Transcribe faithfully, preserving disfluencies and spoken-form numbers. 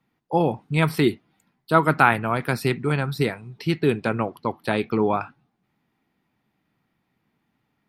โอ้ เงียบสิ เจ้ากระต่ายน้อยกระซิบด้วยน้ำเสียงที่ตื่นตระหนกตกใจกลัว